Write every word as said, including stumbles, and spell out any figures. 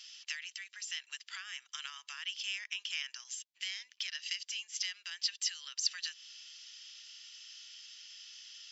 thirty-three percent with Prime on all body care and candles. Then get a fifteen stem bunch of tulips for just